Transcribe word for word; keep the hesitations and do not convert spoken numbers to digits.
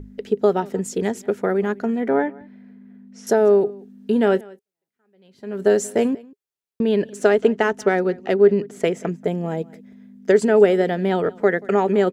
people have often seen us before we knock on their door. So, you know, it's a combination of those things. I mean, so I think that's where I would I wouldn't say something like, there's no way that a male reporter, an all-male